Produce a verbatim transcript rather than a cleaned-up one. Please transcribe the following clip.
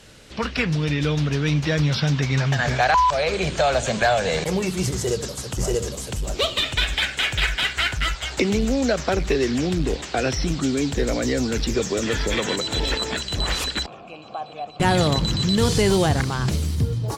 ¿Por qué muere el hombre veinte años antes que la mujer? Al carajo él y todos los empleados de él. Es muy difícil ser heterosexual. Ser heterosexual. En ninguna parte del mundo a las cinco y veinte de la mañana una chica puede andar sola por la calle. Que el patriarcado no te duerma.